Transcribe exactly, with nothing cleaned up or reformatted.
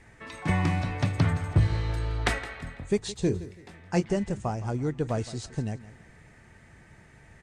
Fix two. Identify how your devices connect.